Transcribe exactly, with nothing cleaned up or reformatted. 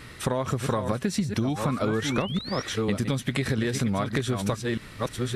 vrae gevra, wat is die doel van ouerskap? En toe het ons bietjie gelees in Markus hoofstuk